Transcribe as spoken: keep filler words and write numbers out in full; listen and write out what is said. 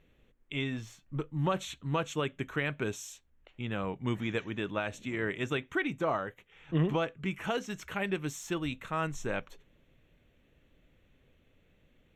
is much much like the Krampus, you know, movie that we did last year, is like pretty dark, mm-hmm. but because it's kind of a silly concept,